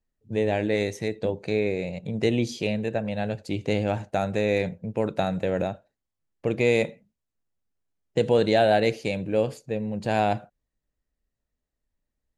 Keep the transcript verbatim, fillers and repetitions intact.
de darle ese toque inteligente también a los chistes es bastante importante, ¿verdad? Porque te podría dar ejemplos de muchas